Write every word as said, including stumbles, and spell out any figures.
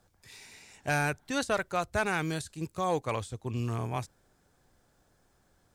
Ää, työsarkaa tänään myöskin kaukalossa, kun vasta